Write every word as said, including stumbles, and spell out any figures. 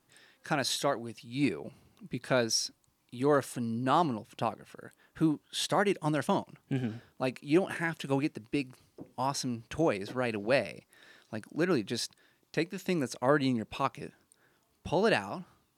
kind of start with you, because you're a phenomenal photographer who started on their phone. Mm-hmm. Like, you don't have to go get the big, awesome toys right away. Like, literally just take the thing that's already in your pocket, pull it out,